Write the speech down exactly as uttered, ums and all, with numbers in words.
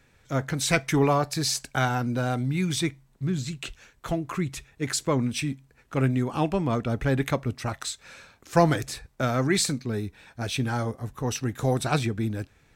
a conceptual artist and uh, music, music concrete exponent. She got a new album out. I played a couple of tracks from it uh, recently. Uh, she now, of course, records, as you've been at